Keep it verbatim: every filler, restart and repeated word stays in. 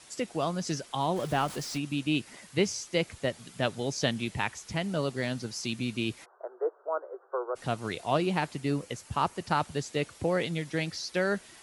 Stick Wellness is all about the C B D. This stick that, that we'll send you packs ten milligrams of C B D. And this one is for recovery. All you have to do is pop the top of the stick, pour it in your drink, stir,